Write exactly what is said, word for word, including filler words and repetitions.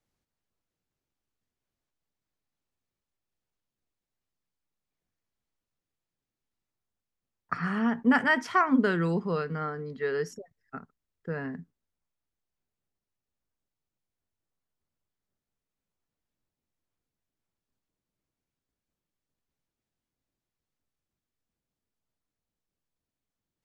啊，那那唱的如何呢？你觉得现场？对，